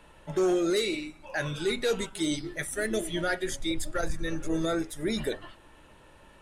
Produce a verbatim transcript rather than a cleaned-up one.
Dole and later became a friend of United States President Ronald Reagan.